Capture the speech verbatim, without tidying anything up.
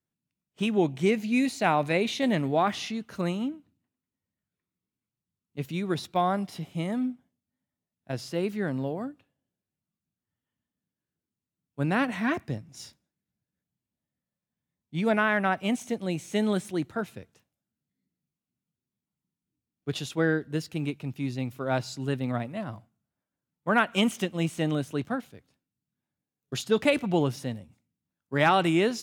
He will give you salvation and wash you clean if you respond to Him as Savior and Lord. When that happens, you and I are not instantly sinlessly perfect, which is where this can get confusing for us living right now. We're not instantly sinlessly perfect. We're still capable of sinning. Reality is,